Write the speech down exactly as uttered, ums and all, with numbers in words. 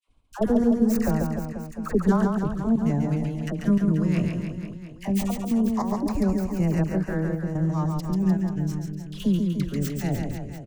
Utterly Scott could not confide them when he had gone away, and suddenly all tales he had ever heard and lost in the mountains came into his head.